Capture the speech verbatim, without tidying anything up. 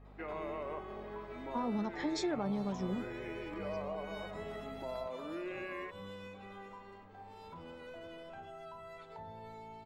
아, 워낙 편식을 많이 해가지고.